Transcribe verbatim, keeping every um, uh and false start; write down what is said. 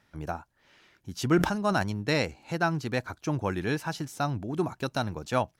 합니다. 이 집을 판 건 아닌데 해당 집의 각종 권리를 사실상 모두 맡겼다는 거죠.